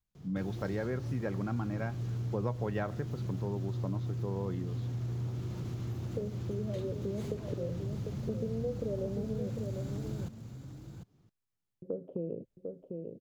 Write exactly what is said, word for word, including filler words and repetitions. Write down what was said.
Me gustaría ver si de alguna manera puedo apoyarte, pues con todo gusto, ¿no? Soy todo oídos. Pues sí, Javier, fíjate que he tenido problemas, problemas porque, porque